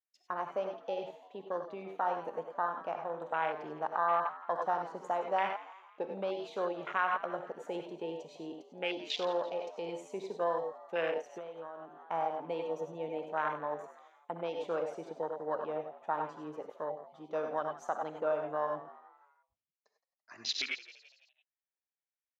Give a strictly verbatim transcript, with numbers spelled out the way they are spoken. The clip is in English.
And I think if people do find that they can't get hold of iodine, there are alternatives out there, but make sure you have a look at the safety data sheet. Make sure it is suitable for spraying on um, navels of neonatal animals, and make sure it's suitable for what you're trying to use it for, because you don't want something going wrong. And speak